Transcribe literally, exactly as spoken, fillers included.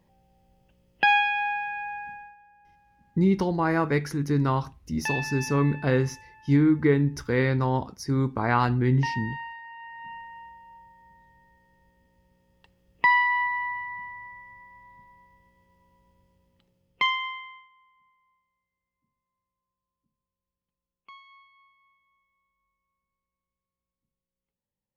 Niedermeyer wechselte nach dieser Saison als Jugendtrainer zu Bayern München.